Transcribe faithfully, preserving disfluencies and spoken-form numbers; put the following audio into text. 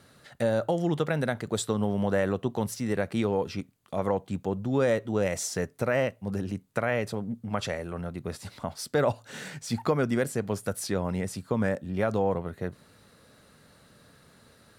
Eh, ho voluto prendere anche questo nuovo modello. Tu considera che io ci avrò tipo due S, tre modelli, tre, insomma, un macello ne ho di questi mouse, però siccome ho diverse postazioni e siccome li adoro perché